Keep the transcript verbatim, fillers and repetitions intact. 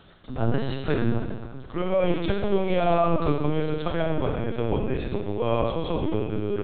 나는 싶어요. 그러면 최소영이랑 그 동료들 처리하는 과정에서 원내 지도부가 청소 의원들을